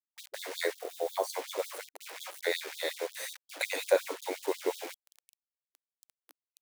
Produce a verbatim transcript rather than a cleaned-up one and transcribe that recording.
وخاصة حرفيًا يعني بدهم يحتلوا الكون كلّه.